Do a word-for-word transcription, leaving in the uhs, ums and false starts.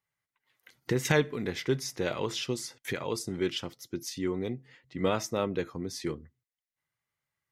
Deshalb unterstützt der Ausschuss für Außenwirtschaftsbeziehungen die Maßnahmen der Kommission.